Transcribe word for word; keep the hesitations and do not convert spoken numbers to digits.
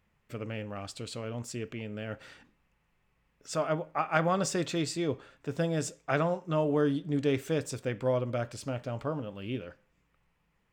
for the main roster, so I don't see it being there. So I, I want to say Chase U. The thing is, I don't know where New Day fits if they brought him back to SmackDown permanently either.